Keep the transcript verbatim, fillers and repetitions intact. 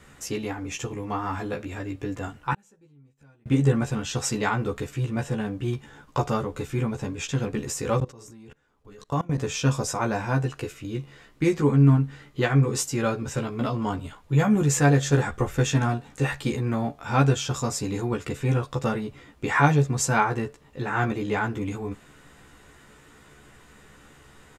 اللي عم يشتغلوا معها هلا بهذه البلدان. على سبيل المثال بيقدر مثلا الشخص اللي عنده كفيل مثلا بقطر وكفيله مثلا بيشتغل بالاستيراد والتصدير وإقامة الشخص على هذا الكفيل، بيقدروا انهم يعملوا استيراد مثلا من ألمانيا ويعملوا رسالة شرح بروفيشنال تحكي انه هذا الشخص اللي هو الكفيل القطري بحاجة مساعدة العامل اللي عنده اللي هو